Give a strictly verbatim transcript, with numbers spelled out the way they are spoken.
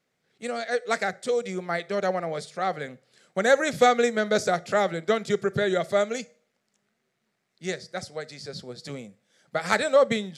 You know, like I told you, my daughter, when I was traveling, when every family members are traveling, don't you prepare your family? Yes, that's what Jesus was doing. But had it not been